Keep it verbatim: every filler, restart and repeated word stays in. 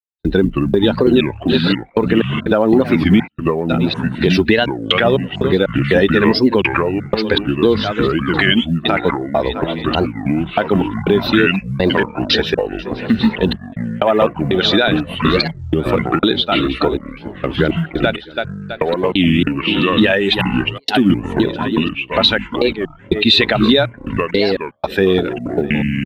Entre debía porque le daban una oficina que supiera tocado, porque era que ahí tenemos un control dos que está acotado a como precio entre estaba la universidad y ya está y y ahí pasa que quise cambiar hacer